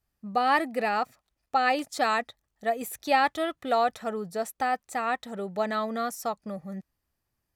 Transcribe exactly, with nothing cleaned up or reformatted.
Bar graph, pie chart, र scatter प्लटहरू जस्ता चार्टहरू बनाउन सक्नुहुन्छ।